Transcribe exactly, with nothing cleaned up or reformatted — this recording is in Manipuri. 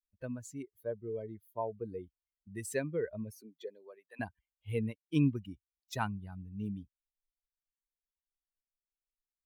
ꯃꯇꯝ ꯑꯁꯤ ꯐꯦꯕ꯭ꯔꯨꯋꯥꯔꯤ ꯐꯥꯎꯕ ꯂꯩ꯫ ꯗꯤꯁꯦꯝꯕꯔ ꯑꯃꯁꯨꯡ ꯖꯅꯨꯋꯥꯔꯤꯗꯅ ꯍꯦꯟꯅ ꯏꯪꯕꯒꯤ ꯆꯥꯡ ꯌꯥꯝꯅ ꯅꯦꯝꯃꯤ꯫